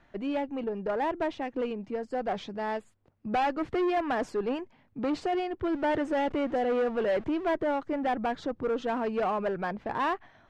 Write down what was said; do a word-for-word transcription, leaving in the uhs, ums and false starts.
یک میلیون دلار به شکل امتیاز داده شده است. با گفته مسئولین بیشتر این پول به رضایت اداره ولایتی و دقیقاً در بخش پروژه های عامل منفعه